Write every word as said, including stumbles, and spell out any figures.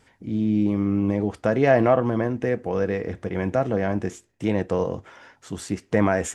Y me gustaría enormemente poder eh, experimentarlo. Obviamente s- tiene todo su sistema de